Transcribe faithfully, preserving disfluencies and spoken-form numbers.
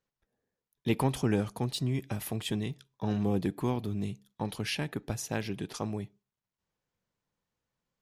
Les contrôleurs continuent à fonctionner en mode coordonné entre chaque passage de tramway.